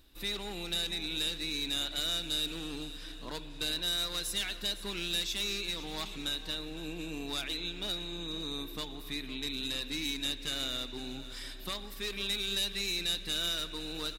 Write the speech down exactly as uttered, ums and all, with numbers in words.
يغفرون للذين آمنوا ربنا وسعت كل شيء رحمة وعلما فاغفر للذين تابوا فاغفر للذين تابوا